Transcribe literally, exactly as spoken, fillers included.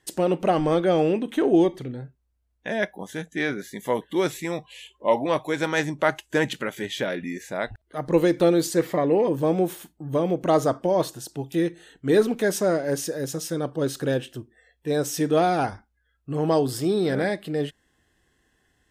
pano pra manga um do que o outro, né? É, com certeza, assim, faltou assim um, alguma coisa mais impactante pra fechar ali, saca? Aproveitando isso que você falou, vamos, vamos pras apostas, porque mesmo que essa, essa, essa cena pós-crédito tenha sido a normalzinha, é. né? Que nem a gente